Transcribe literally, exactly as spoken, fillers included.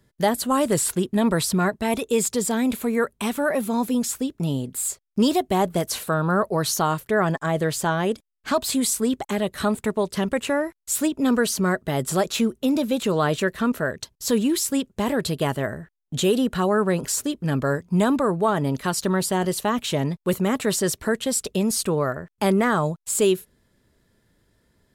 That's why the Sleep Number Smart Bed is designed for your ever-evolving sleep needs. Need a bed that's firmer or softer on either side? Helps you sleep at a comfortable temperature? Sleep Number Smart Beds let you individualize your comfort, so you sleep better together. J D Power ranks Sleep Number number one in customer satisfaction with mattresses purchased in-store. And now, save